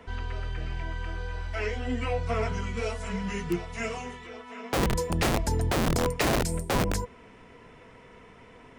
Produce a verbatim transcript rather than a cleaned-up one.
Ain't nobody loving me but you.